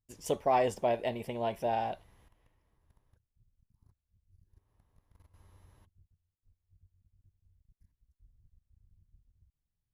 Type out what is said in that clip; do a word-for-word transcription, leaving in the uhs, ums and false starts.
surprised by anything like that.